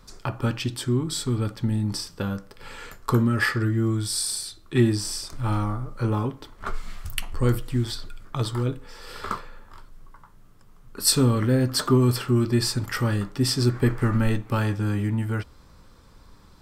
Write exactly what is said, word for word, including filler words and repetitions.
Apache two, so that means that commercial use is uh, allowed, private use as well. So let's go through this and try it. This is a paper made by the university.